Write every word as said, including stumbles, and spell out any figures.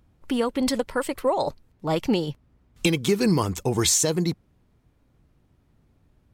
be open to the perfect role, like me. In a given month, over seventy